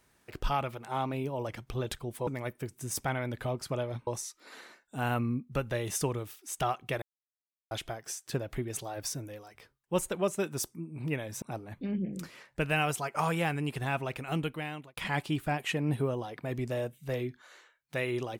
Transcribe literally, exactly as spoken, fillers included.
like part of an army or like a political force, something like the, the spanner in the cogs, whatever. Um, but they sort of start getting flashbacks to their previous lives, and they like, what's the, what's the, the you know, I don't know. Mm-hmm. But then I was like, oh yeah, and then you can have like an underground, like hacky faction who are like, maybe they're, they, they like